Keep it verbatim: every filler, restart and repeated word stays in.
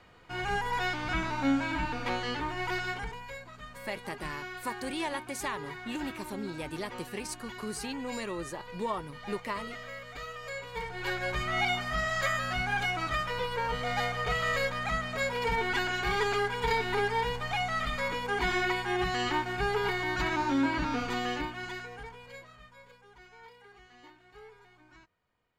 Offerta da Fattoria Latte Sano, l'unica famiglia di latte fresco così numerosa. Buono, locali.